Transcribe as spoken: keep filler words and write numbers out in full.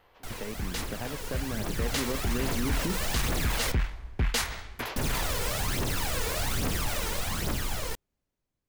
بتاعتني، فهل السمنة بتاعتني برضه زي الزيوت دي؟